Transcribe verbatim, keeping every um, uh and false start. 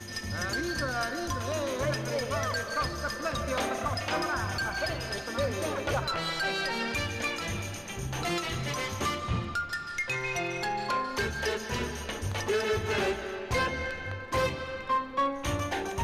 Arriva, arriva, ehi, everybody, costa plenty on the Costa Brava, hey, hey, hey.